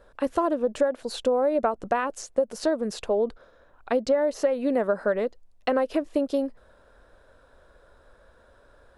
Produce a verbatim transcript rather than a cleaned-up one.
I thought of a dreadful story about the bats that the servants told. I dare say you never heard it, and I kept thinking,